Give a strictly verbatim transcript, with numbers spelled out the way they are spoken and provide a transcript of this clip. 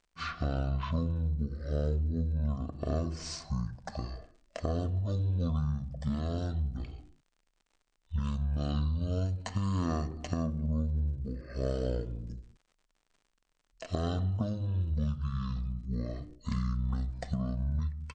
bushanga obuhango omuri Africa kandi omuri Uganda nemanywa nk'eyakabiri omu buhango kandi omu buraingwa eine kilomita